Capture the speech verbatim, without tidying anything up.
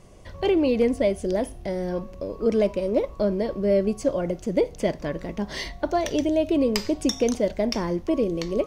ഒരു മീഡിയം സൈസുള്ള ഉരുളക്കിഴങ്ങ് ഒന്ന് വേവിച്ച് ഉടച്ചത് ചേർത്ത് കൊടുക്കാം കേട്ടോ. അപ്പോൾ ഇതിലേക്ക് നിങ്ങൾക്ക് ചിക്കൻ ചേർക്കാൻ താല്പര്യമില്ലെങ്കിൽ